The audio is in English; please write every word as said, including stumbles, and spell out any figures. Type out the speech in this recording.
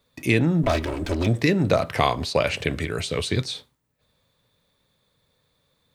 in by going to linkedin dot com slash Tim Peter Associates.